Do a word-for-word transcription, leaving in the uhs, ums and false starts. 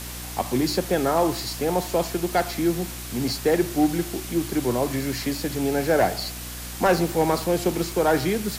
A Polícia Penal, o Sistema Socioeducativo, Ministério Público e o Tribunal de Justiça de Minas Gerais. Mais informações sobre os foragidos